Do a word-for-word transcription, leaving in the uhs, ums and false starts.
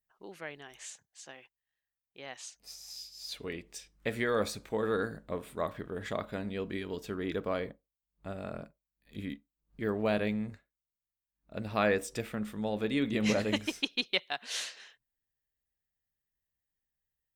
All very nice. So, yes. Sweet. If you're a supporter of Rock Paper Shotgun, you'll be able to read about uh you, your wedding and how it's different from all video game weddings. Yeah.